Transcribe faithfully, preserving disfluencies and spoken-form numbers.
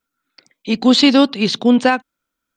Ikusi dut hizkuntzak